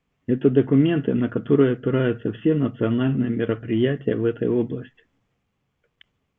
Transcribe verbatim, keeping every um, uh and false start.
Это документы, на которые опираются все национальные мероприятия в этой области.